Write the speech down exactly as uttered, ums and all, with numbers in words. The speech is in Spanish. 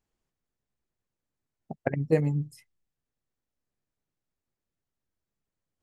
aparentemente.